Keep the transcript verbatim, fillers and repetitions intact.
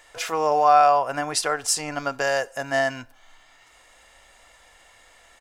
for a little while, and then we started seeing him a bit, and then